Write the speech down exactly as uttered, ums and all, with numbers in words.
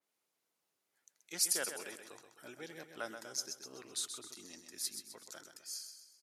Este arboreto alberga plantas de todos los continentes importantes.